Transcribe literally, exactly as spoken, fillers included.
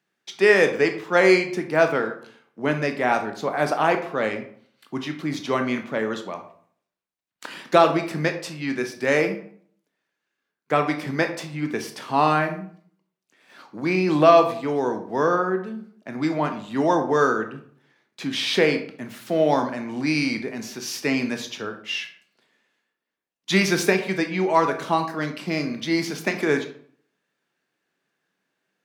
did. They prayed together when they gathered. So as I pray, would you please join me in prayer as well? God, we commit to you this day. God, we commit to you this time. We love your word, and we want your word to shape and form and lead and sustain this church. Jesus, thank you that you are the conquering King. Jesus, thank you that